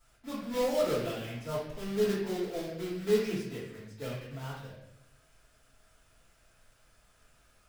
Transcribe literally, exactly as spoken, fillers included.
The broader learnings of political or religious difference don't matter.